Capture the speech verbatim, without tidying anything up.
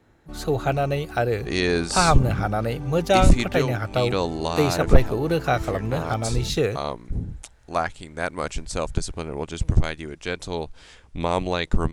सौहानानै आरो फाहामनो हानानै मोजां फोथायनो हाथाव दै साप्लाइखौ रोखा खालामनो हानानैसो lacking that much in self-discipline, it will just provide you a gentle mom-like